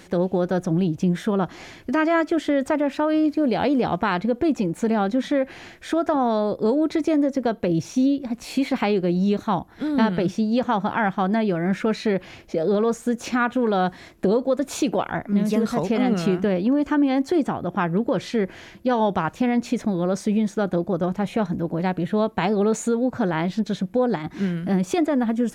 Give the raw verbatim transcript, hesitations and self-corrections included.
德国的总理已经说了，大家就是在这稍微就聊一聊吧。这个背景资料就是说到俄乌之间的这个北溪，其实还有个一号，那北溪一号和二号，那有人说是俄罗斯掐住了德国的气管，那就是天然气。对，因为他们原来最早的话，如果是要把天然气从俄罗斯运输到德国的话，它需要很多国家，比如说白俄罗斯、乌克兰，甚至是波兰。嗯，现在呢，它就是